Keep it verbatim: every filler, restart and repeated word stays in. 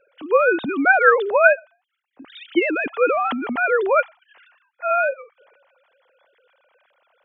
no matter what. Keep it on no matter what.